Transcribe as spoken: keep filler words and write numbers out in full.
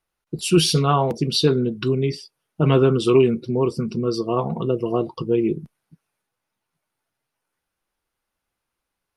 D tussna timsal n ddunit, ama d amezruy n tmurt n Tmazɣa ladɣa Leqbayel.